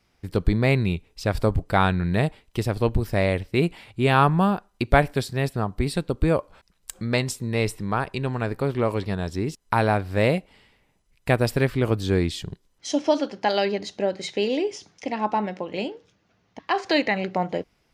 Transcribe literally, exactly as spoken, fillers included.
συνειδητοποιημένοι σε αυτό που κάνουν και σε αυτό που θα έρθει, ή άμα υπάρχει το συναίσθημα πίσω, το οποίο μεν συναίσθημα είναι ο μοναδικός λόγος για να ζεις, αλλά δε καταστρέφει λίγο τη ζωή σου. Σοφότατα τα λόγια της πρώτης φίλης, την αγαπάμε πολύ. Αυτό ήταν λοιπόν το